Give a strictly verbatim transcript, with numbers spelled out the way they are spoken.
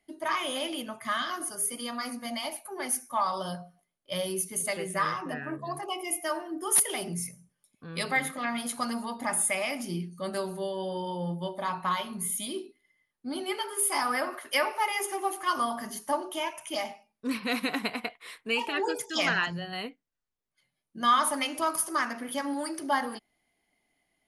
E para ele, no caso, seria mais benéfico uma escola é, especializada por conta da questão do silêncio. Uhum. Eu, particularmente, quando eu vou para a sede, quando eu vou, vou para a P A I em si, menina do céu, eu, eu pareço que eu vou ficar louca de tão quieto que é. Nem é tá acostumada, quieto. Né? Nossa, nem tô acostumada, porque é muito barulho.